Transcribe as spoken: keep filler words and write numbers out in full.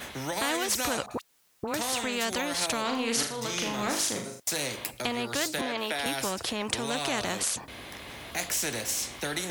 I was put forward three other strong, useful-looking horses, and a good many people came to look at us. Exodus thirty.